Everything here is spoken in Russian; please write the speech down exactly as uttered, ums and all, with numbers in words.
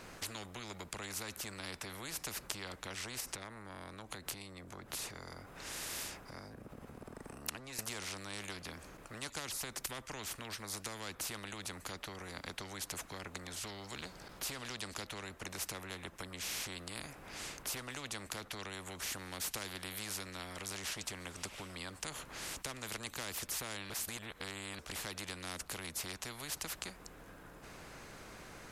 Должно было бы произойти на этой выставке, окажись там, ну, какие-нибудь э, э, несдержанные люди. Мне кажется, этот вопрос нужно задавать тем людям, которые эту выставку организовывали, тем людям, которые предоставляли помещение, тем людям, которые, в общем, ставили визы на разрешительных документах. Там наверняка официально приходили на открытие этой выставки.